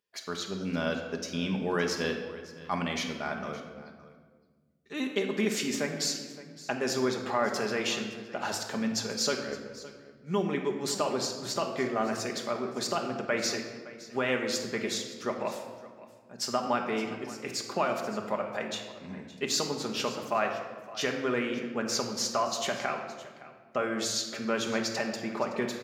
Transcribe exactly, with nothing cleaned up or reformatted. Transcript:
experts within the, the team, or is it a combination of that and other? It, it'll be a few things, and there's always a prioritization that has to come into it. So normally we'll start with we'll start with Google Analytics, right? We're starting with the basic. Where is the biggest drop-off? And so that might be, it's, it's quite often the product page. Mm-hmm. If someone's on Shopify, generally when someone starts checkout, those conversion rates tend to be quite good.